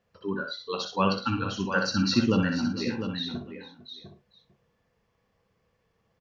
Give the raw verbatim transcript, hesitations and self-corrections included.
les quals han resultat sensiblement ampliades.